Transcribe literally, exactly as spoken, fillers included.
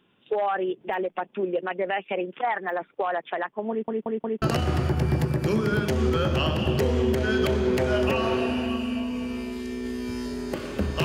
fuori dalle pattuglie, ma deve essere interna alla scuola, cioè la comunicazione.